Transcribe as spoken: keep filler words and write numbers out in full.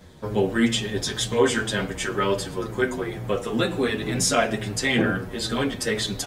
will reach its exposure temperature relatively quickly, but the liquid inside the container is going to take some time.